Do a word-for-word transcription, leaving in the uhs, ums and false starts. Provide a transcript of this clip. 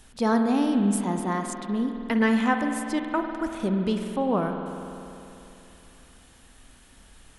John Ames has asked me, and I haven't stood up with him before.